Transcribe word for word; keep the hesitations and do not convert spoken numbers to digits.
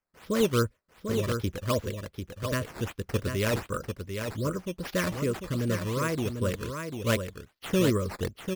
Flavor, flavor, we want to keep it healthy. We want to keep it healthy. That's just the tip of the iceberg. Tip of the iceberg. Wonderful pistachios come in a variety of flavors, like chili roasted,